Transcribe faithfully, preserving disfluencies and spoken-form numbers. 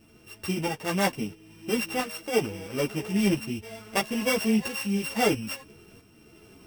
Tibor Kornacki is transforming the local community by converting disused homes